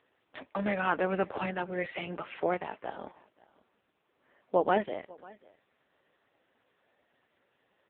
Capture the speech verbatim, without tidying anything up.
Oh my God, there was a point that we were saying before that though. What was it? What was it?